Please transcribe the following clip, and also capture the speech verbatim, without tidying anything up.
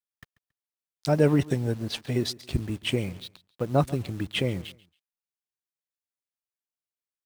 Not everything that is faced can be changed, but nothing can be changed.